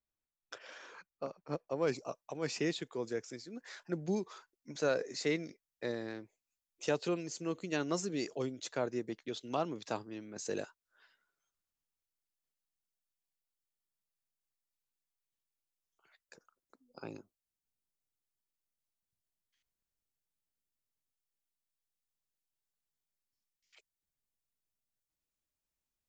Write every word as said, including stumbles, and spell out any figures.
A- a- Ama ama şeye şok olacaksın şimdi. Hani bu mesela şeyin e, tiyatronun ismini okuyunca hani nasıl bir oyun çıkar diye bekliyorsun? Var mı bir tahminin mesela? Aynen.